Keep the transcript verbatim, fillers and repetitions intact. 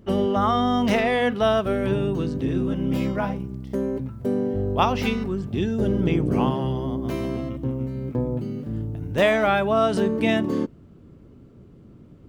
a long-haired lover who was doing me right while she was doing me wrong. And there I was again,